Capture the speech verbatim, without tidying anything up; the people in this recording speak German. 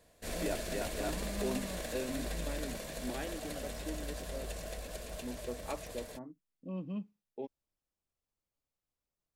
Ja, ja, ja. Und ähm, ich meine, meine Generation muss das, muss das abstottern. Mhm. Und